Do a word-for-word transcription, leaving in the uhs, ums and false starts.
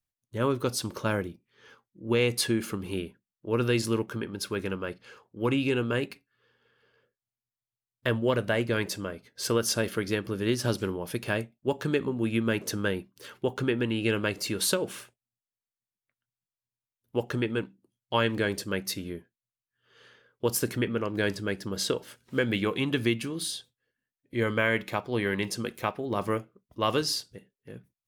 Now we've got some clarity. Where to from here? What are these little commitments we're going to make? What are you going to make? And what are they going to make? So let's say, for example, if it is husband and wife, okay, what commitment will you make to me? What commitment are you going to make to yourself? What commitment I am going to make to you? What's the commitment I'm going to make to myself? Remember, you're individuals, you're a married couple, or you're an intimate couple, lover, lovers, yeah,